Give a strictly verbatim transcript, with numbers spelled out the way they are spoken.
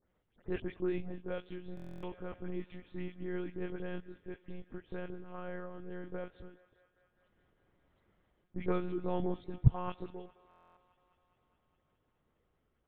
Typically, investors in oil companies receive yearly dividends of fifteen percent and higher on their investment. Because it was almost impossible